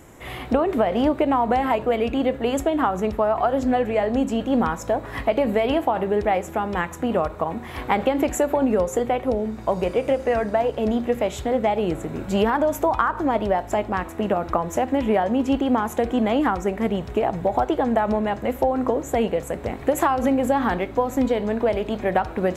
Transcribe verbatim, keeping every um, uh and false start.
Don't worry, you can now buy high quality replacement housing for your original Realme G T Master at a very affordable price from Maxbhi dot com and can fix your phone yourself at home or get it repaired by any professional very easily. जी हाँ दोस्तों, आप हमारी website Maxbhi dot com से अपने Realme G T Master की नई housing खरीद के आप बहुत ही कम दामों में अपने फोन को सही कर सकते हैं. This housing is a one hundred percent genuine quality product which